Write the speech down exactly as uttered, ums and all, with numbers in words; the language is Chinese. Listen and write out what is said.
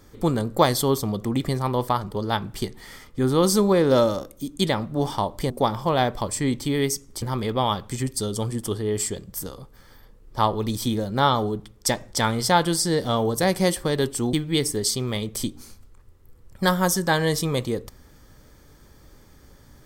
不能怪说什么独立片商都发很多烂片，有时候是为了 一, 一两部好片管，后来跑去 T V B 他没办法必须折中去做这些选择。好，我离题了。那我讲讲一下，就是呃我在 Catchplay 的主 T V B S 的新媒体，那他是担任新媒体的